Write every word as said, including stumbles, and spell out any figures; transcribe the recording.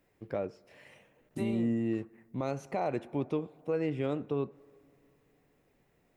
no caso. Sim. E, mas, cara, tipo, eu tô planejando, tô